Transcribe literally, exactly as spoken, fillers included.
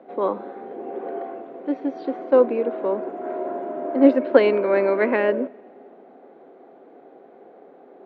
This is just so beautiful. And there's a plane going overhead.